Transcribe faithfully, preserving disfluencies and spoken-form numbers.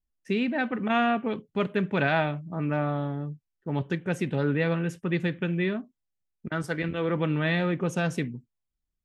Sí, va por, va por, por temporada. Anda, como estoy casi todo el día con el Spotify prendido, me van saliendo grupos nuevos y cosas así, po.